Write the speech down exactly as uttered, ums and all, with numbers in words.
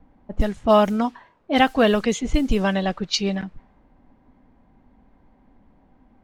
al forno era quello che si sentiva nella cucina.